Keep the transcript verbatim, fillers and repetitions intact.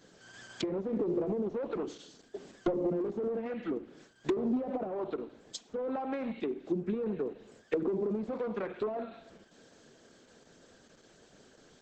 que nos encontramos nosotros, por ponerle solo un ejemplo, de un día para otro, solamente cumpliendo el compromiso contractual,